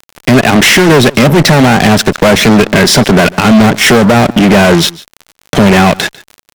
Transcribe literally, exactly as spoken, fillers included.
And I'm sure there's, every time I ask a question, uh, something that I'm not sure about, you guys point out